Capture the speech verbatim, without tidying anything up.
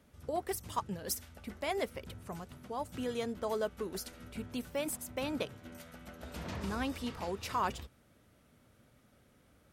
AUKUS partners to benefit from a twelve billion dollars boost to defense spending. Nine people charged